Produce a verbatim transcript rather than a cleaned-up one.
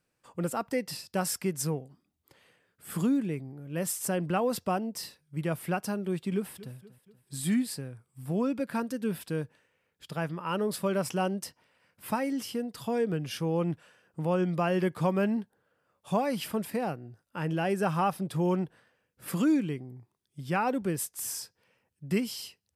Und das Update, das geht so. Frühling lässt sein blaues Band wieder flattern durch die Lüfte. Süße, wohlbekannte Düfte streifen ahnungsvoll das Land. Veilchen träumen schon, wollen balde kommen. Horch von fern, ein leiser Hafenton. Frühling, ja du bist's. Dich